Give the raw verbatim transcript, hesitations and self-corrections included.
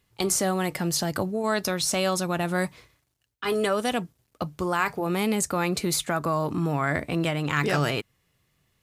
And so when it comes to like awards or sales or whatever, I know that a, a Black woman is going to struggle more in getting accolades. Yep.